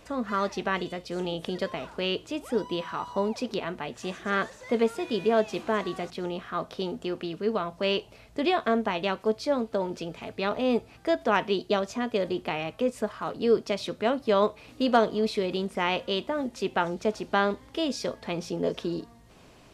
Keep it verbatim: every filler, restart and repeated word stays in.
创校一百二十周年庆祝大会，这次伫校方积极安排之下，特别设立了一百二十周年校庆筹备委员会，除了安排了各种动静态表演，佮大力邀请到历届的杰出校友接受表扬，希望优秀的人才下当一棒接一棒，继续传承落去。